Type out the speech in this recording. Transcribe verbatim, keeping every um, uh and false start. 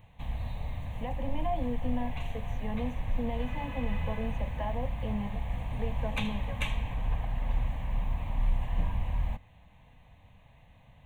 La primera y última secciones finalizan con el coro insertado en el ritornello.